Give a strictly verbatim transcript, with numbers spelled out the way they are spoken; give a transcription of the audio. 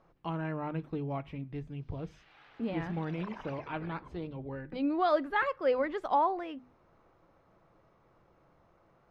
unironically watching Disney Plus yeah. this morning, so I'm not saying a word. Well, exactly. We're just all like